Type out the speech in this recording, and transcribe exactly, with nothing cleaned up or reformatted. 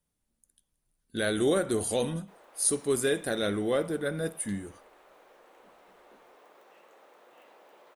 La loi de Rome s'opposait à la loi de la nature.